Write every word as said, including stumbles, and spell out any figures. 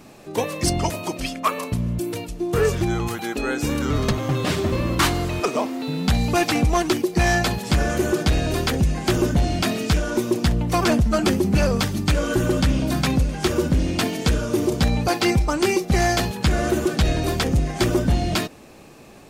Go is go copy. Presido with the presido. Allah. But the money there. Problem on the go. But the money there.